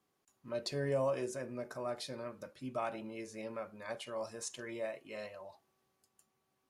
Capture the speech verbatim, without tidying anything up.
Material is in the collection of the Peabody Museum of Natural History at Yale.